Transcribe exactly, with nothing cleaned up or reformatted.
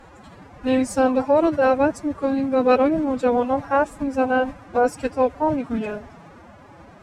نویسنده‌ها را دعوت می‌کنیم و برای نوجوانان حرف می‌زنند و از کتاب‌ها می‌گویند.